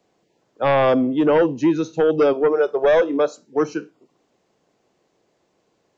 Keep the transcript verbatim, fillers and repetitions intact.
Um, you know, Jesus told the woman at the well, you must worship